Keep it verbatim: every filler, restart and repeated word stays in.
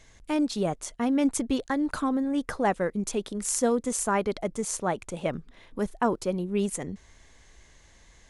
And yet, I meant to be uncommonly clever in taking so decided a dislike to him, without any reason.